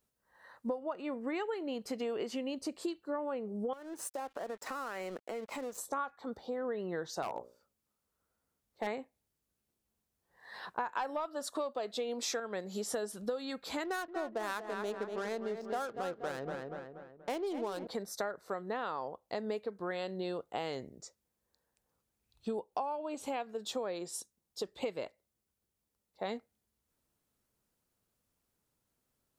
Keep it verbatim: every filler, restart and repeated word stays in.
But what you really need to do is you need to keep growing one step at a time and kind of stop comparing yourself. Okay? I, I love this quote by James Sherman. He says, though you cannot go back and make a brand new start, my friend, anyone can start from now and make a brand new end. You always have the choice to pivot. Okay?